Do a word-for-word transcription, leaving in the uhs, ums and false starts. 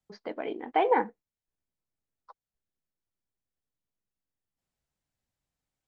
বুঝতে পারি না, তাই না?